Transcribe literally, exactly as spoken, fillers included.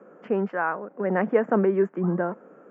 change lah when I hear somebody use Tinder